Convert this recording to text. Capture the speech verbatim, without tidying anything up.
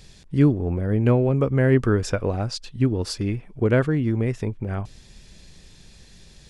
You will marry no one but Mary Bruce at last, you will see, whatever you may think now.